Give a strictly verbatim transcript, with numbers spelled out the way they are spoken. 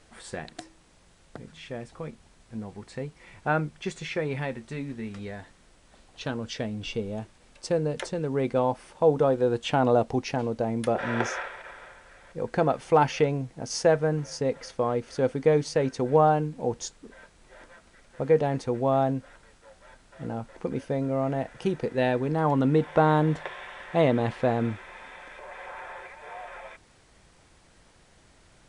offset, which uh, is quite a novelty. Um, just to show you how to do the uh, channel change here, turn the turn the rig off, hold either the channel up or channel down buttons. It'll come up flashing a seven, six, five. So if we go say to one, or t I'll go down to one, and I'll put my finger on it, keep it there. We're now on the mid band, A M F M.